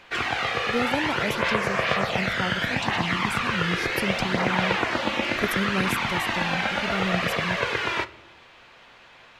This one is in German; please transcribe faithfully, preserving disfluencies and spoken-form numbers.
Der Sender äußerte sich auf Anfrage von T A bisher nicht zum Thema. Kurzer Hinweis, dass der Übernahme bisher noch